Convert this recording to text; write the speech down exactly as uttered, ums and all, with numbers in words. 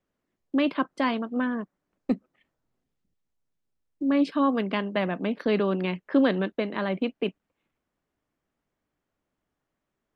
ไม่ทับใจมากๆไม่ชอบเหมือนกันแต่แบบไม่เคยโดนไงคือเหมือนมันเป็นอะไรที่ติด